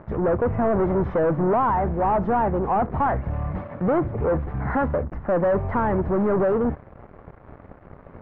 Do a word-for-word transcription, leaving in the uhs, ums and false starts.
Local television shows live while driving are parked. This is perfect for those times when you're waiting